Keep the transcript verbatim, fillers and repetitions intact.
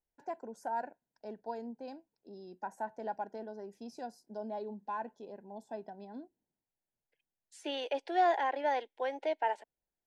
a cruzar el puente y pasaste la parte de los edificios donde hay un parque hermoso ahí también. Sí, estuve a- arriba del puente para